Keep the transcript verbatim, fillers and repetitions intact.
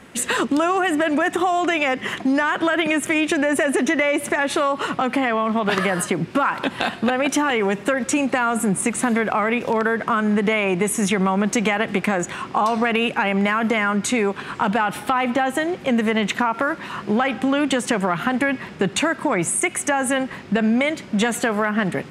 Lou has been withholding it, not letting us feature this as a Today Special. Okay, I won't hold it against you. But let me tell you, with thirteen thousand six hundred already ordered on the day, this is your moment to get it, because already I am now down to about five dozen in the vintage copper. Light blue, just over one hundred. The turquoise, six dozen. The mint, just over one hundred.